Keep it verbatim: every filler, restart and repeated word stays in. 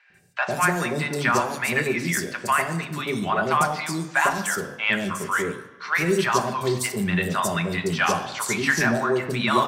That's why LinkedIn Jobs made it easier to find people you want to talk to faster and for free. Create a job post in minutes on LinkedIn Jobs to reach your network and beyond